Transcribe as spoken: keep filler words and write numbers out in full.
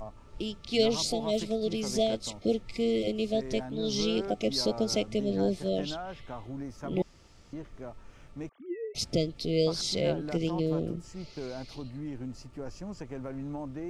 e que hoje são mais valorizados porque a nível de tecnologia qualquer pessoa consegue ter uma boa voz. No... Portanto, eles é um bocadinho...